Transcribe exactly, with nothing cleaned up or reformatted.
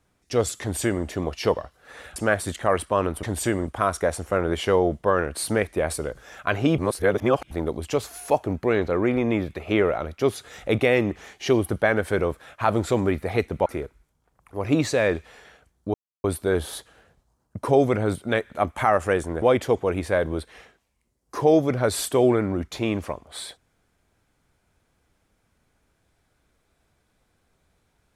just consuming too much sugar. This message correspondence with consuming past guest and friend of the show, Bernard Smith, yesterday, and he must have had something that was just fucking brilliant. I really needed to hear it, and it just again shows the benefit of having somebody to hit the button to you. What he said was, was that COVID has, I'm paraphrasing this, what I took what he said was, COVID has stolen routine from us.